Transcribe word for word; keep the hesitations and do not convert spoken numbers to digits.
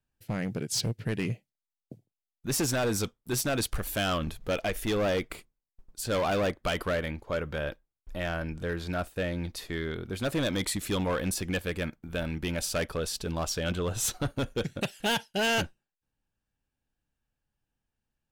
terrifying, but it's so pretty. This is not as a, this is not as profound, but I feel like, so I like bike riding quite a bit, and there's nothing to there's nothing that makes you feel more insignificant than being a cyclist in Los Angeles.